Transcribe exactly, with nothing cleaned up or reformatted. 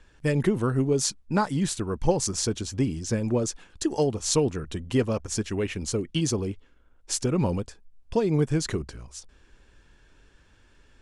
Vancouver, who was not used to repulses such as these and was too old a soldier to give up a situation so easily, stood a moment, playing with his coattails.